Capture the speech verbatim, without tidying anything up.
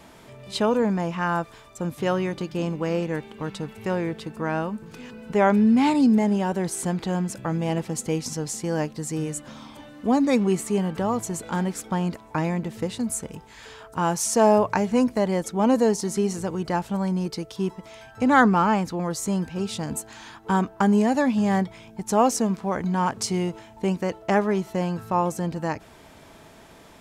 Children may have some failure to gain weight or, or to failure to grow. There are many, many other symptoms or manifestations of celiac disease. One thing we see in adults is unexplained iron deficiency. Uh, so I think that it's one of those diseases that we definitely need to keep in our minds when we're seeing patients. Um, on the other hand, it's also important not to think that everything falls into that